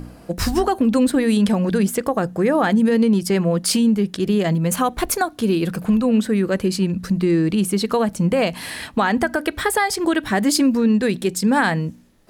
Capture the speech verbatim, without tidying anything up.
부부가 공동 소유인 경우도 있을 것 같고요. 아니면은 이제 뭐 지인들끼리 아니면 사업 파트너끼리 이렇게 공동 소유가 되신 분들이 있으실 것 같은데 뭐 안타깝게 파산 신고를 받으신 분도 있겠지만